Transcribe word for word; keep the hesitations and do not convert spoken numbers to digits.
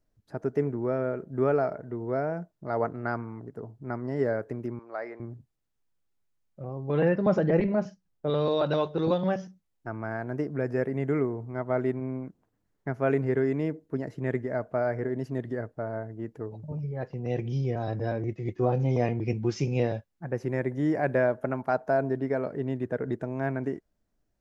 Satu tim dua dua lah dua lawan enam gitu. Enamnya ya tim-tim lain. Oh, boleh itu Mas ajarin Mas. Kalau ada waktu luang Mas. Sama nanti belajar ini dulu, ngafalin ngafalin hero ini punya sinergi apa, hero ini sinergi apa gitu. Oh iya sinergi ya ada gitu-gituannya ya yang bikin pusing ya. Ada sinergi, ada penempatan. Jadi kalau ini ditaruh di tengah nanti